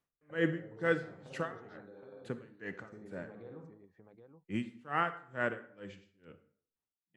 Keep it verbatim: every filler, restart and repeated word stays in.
maybe because he's trying to make that contact. He's trying to have that relationship.